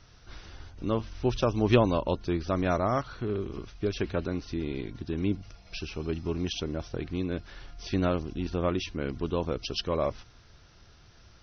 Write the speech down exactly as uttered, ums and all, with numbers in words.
No, wówczas mówiono o tych zamiarach. W pierwszej kadencji, gdy mi przyszło być burmistrzem miasta i gminy, sfinalizowaliśmy budowę przedszkola w